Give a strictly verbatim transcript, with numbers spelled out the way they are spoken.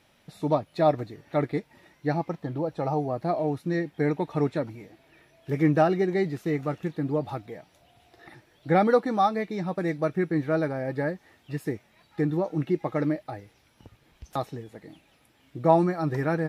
सुबह चार बजे तड़के यहाँ पर तेंदुआ चढ़ा हुआ था और उसने पेड़ को खरोचा भी है, लेकिन डाल गिर गई जिससे एक बार फिर तेंदुआ भाग गया। ग्रामीणों की मांग है कि यहाँ पर एक बार फिर पिंजरा लगाया जाए जिससे तेंदुआ उनकी पकड़ में आए, सांस ले सकें। गांव में अंधेरा रह